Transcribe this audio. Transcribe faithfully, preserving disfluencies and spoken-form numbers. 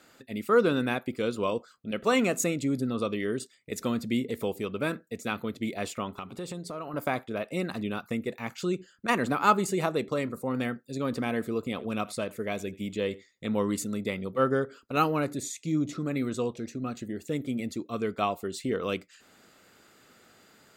any further than that because, well, when they're playing at Saint Jude's in those other years, it's going to be a full field event. It's not going to be as strong competition, so I don't want to factor that in. I do not think it actually matters. Now, obviously, how they play and perform there is going to matter if you're looking at win upside for guys like D J and more recently Daniel Berger, but I don't want it to skew too many results or too much of your thinking into other golfers here. Like,